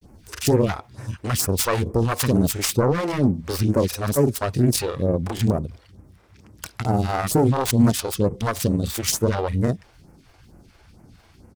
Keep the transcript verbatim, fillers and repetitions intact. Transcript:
Ура! Начал свое полноценное существование без легальных наследств в отличие от Буджмада. А Союз он начал свое полноценное существование